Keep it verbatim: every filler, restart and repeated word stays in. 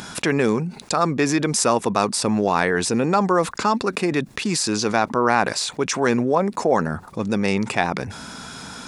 Afternoon, Tom busied himself about some wires and a number of complicated pieces of apparatus which were in one corner of the main cabin.